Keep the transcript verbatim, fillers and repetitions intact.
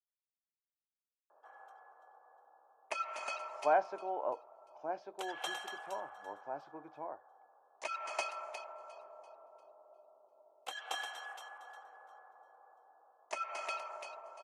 Classical, uh, classical acoustic guitar or classical guitar.